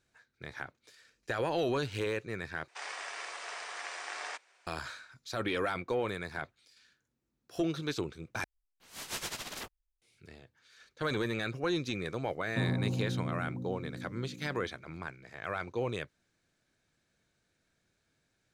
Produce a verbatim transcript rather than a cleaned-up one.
นะครับแต่ว่า overhead เนี่ยนะครับอ่า Saudi Aramco เนี่ยนะครับพุ่งขึ้นไปสูงถึงแปดนะฮะทำไมถึงเป็นอย่างนั้นเพราะว่าจริงๆเนี่ยต้องบอกว่าในเคสของ Aramco เนี่ยนะครับไม่ใช่แค่บริษัทน้ำมันนะฮะ Aramco เนี่ย